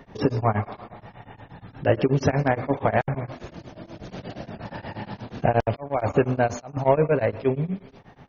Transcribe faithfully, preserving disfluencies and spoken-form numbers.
sinh hoạt. Đại chúng sáng nay có khỏe không? À, Pháp Hòa xin sám hối với đại chúng